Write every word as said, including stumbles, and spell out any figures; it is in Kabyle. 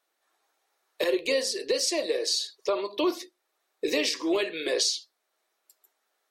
Argaz d asalas, tameṭṭut d ajgu alemmas.